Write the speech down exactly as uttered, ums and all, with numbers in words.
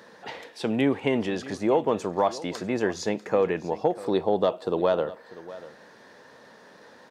some new hinges, because the old ones are rusty, so these are zinc coated and will hopefully hold up to the weather.